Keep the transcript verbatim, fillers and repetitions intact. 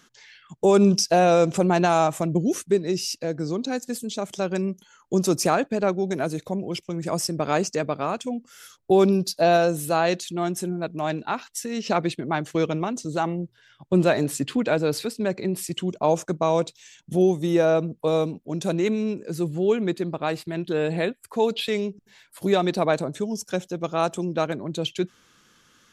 Und äh, von meiner, von Beruf bin ich äh, Gesundheitswissenschaftlerin und Sozialpädagogin. Also ich komme ursprünglich aus dem Bereich der Beratung. Und äh, seit neunzehnhundertneunundachtzig habe ich mit meinem früheren Mann zusammen unser Institut, also das Fürstenberg-Institut, aufgebaut, wo wir ähm, Unternehmen sowohl mit dem Bereich Mental Health Coaching, früher Mitarbeiter- und Führungskräfteberatung, darin unterstützen,